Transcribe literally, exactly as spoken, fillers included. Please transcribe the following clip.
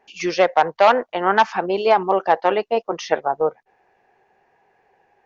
Josep Anton en una família molt catòlica i conservadora.